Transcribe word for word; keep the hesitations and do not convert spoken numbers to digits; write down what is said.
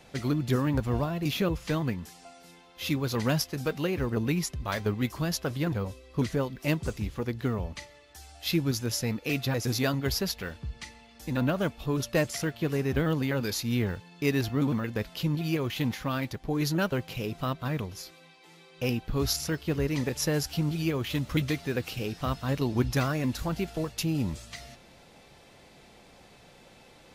glued during a variety show filming. She was arrested but later released by the request of Yoonho, who felt empathy for the girl. She was the same age as his younger sister. In another post that circulated earlier this year, it is rumored that Kim Hyo-shin tried to poison other K-pop idols. A post circulating that says Kim Hyo-shin predicted a K-pop idol would die in twenty fourteen.